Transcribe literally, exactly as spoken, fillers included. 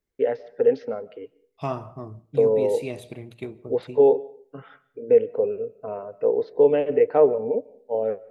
कि एस्पिरेंट्स नाम की। हाँ हाँ, तो यूपीएससी एस्पिरेंट के ऊपर थी। उसको बिल्कुल हाँ, तो उसको मैं देखा हुआ हूँ। और